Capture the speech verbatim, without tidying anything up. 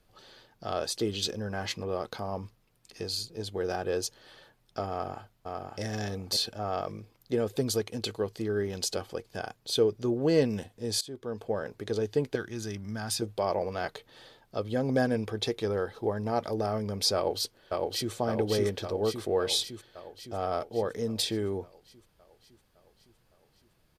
Uh, stages international dot com is is where that is. Uh, uh, and, um, you know, things like integral theory and stuff like that. So the when is super important, because I think there is a massive bottleneck of young men in particular who are not allowing themselves to find a way into the workforce uh, or into